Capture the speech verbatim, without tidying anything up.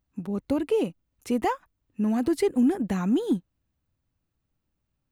ᱵᱚᱛᱚᱨ ᱜᱮ ? ᱪᱮᱫᱟᱜ ? ᱱᱚᱶᱟ ᱫᱚ ᱪᱮᱫ ᱩᱱᱟᱹᱜ ᱫᱟᱢᱤ ?